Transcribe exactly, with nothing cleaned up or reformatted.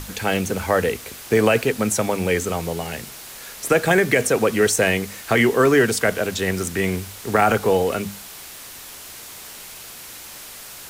times and heartache. They like it when someone lays it on the line. So that kind of gets at what you're saying, how you earlier described Etta James as being radical and